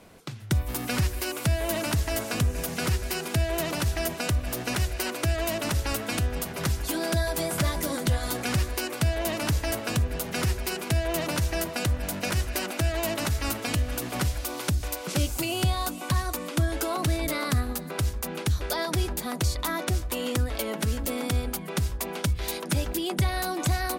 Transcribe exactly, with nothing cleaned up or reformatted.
Downtown,